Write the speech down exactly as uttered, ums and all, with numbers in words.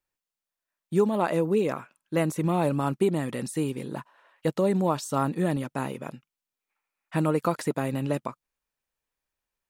Jumala Euia lensi maailmaan pimeyden siivillä ja toi muassaan yön ja päivän. Hän oli kaksipäinen lepakko.